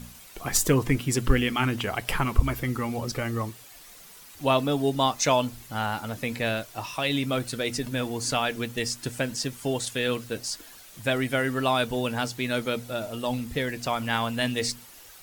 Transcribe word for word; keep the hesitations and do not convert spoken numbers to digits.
I still think he's a brilliant manager. I cannot put my finger on what was going wrong. Well, Millwall march on, uh, and I think a, a highly motivated Millwall side with this defensive force field that's very, very reliable and has been over a, a long period of time now, and then this